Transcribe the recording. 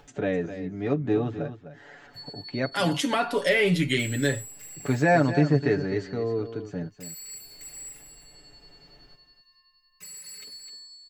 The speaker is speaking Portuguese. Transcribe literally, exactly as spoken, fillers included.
Estresse. Meu Deus, velho. O que é... Ah, Ultimato é endgame, né? Pois é, eu não tenho certeza. É isso que eu tô dizendo.